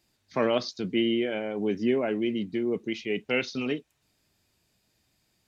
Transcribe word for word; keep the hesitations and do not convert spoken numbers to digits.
for us to be uh, with you. I really do appreciate personally.